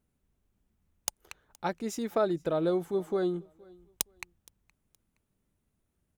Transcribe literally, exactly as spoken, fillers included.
Aki sifa li tra leu fue-fuei